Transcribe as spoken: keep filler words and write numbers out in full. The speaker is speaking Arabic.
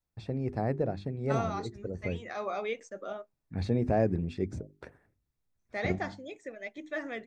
عشان يتعادل، عشان اه، يلعب عشان اكسترا تايم. متخانقين او او يكسب اه. عشان يتعادل مش يكسب. ف... ثلاثة عشان يكسب، انا اكيد فاهمة